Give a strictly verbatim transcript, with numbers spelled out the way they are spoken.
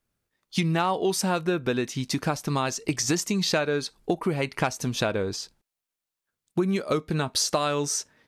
You now also have the ability to customize existing shadows or create custom shadows. When you open up Styles,